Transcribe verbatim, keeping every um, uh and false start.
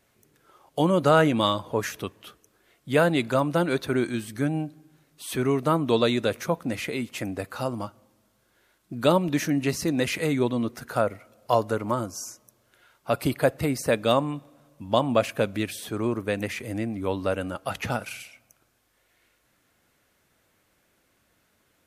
Onu daima hoş tut. Yani gamdan ötürü üzgün, sürurdan dolayı da çok neşe içinde kalma. Gam düşüncesi neşe yolunu tıkar, aldırmaz. Hakikatte ise gam, bambaşka bir sürur ve neşenin yollarını açar.